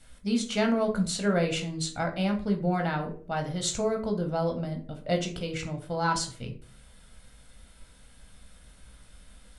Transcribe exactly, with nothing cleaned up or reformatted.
These general considerations are amply borne out by the historical development of educational philosophy.